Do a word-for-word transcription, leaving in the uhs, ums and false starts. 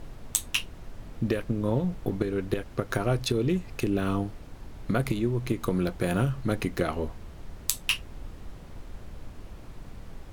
dek ngo obedo dek pa karacoli ki lao ma kiyubo ki kom la pena ma ki garo